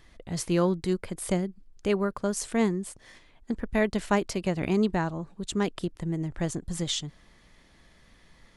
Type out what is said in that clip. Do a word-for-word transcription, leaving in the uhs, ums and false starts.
As the old Duke had said, they were close friends, and prepared to fight together any battle which might keep them in their present position.